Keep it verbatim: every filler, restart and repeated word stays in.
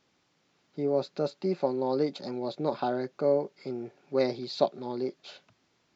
he was thirsty for knowledge and was not hierarchical in where he sought knowledge